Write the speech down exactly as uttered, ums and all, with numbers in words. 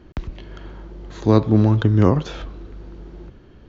влад бумага мертв